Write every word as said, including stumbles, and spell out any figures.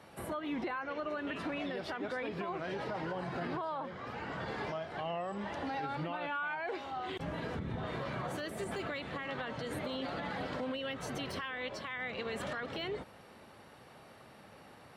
Slow you down a little in between this. Yes, I'm yes, grateful. I do. And I just have one thing. Oh. My arm my is arm, not my arm. So this is the great part about Disney. When we went to do Tower of Terror, it was broken.